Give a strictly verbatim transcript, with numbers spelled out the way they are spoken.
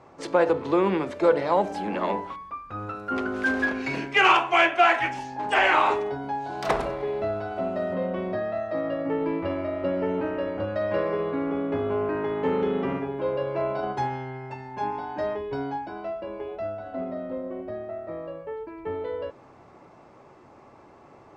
It's by the bloom of good health, you know. Get off my back and stay off!